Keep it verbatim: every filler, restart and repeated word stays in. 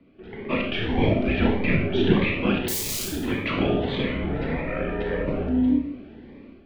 I do hope they don't get stuck in my, my trolls anymore.